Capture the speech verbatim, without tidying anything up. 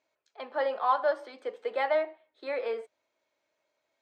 And putting all those three tips together, here is